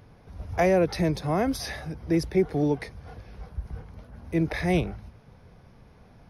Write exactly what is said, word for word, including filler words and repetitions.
eight out of ten times, these people look in pain.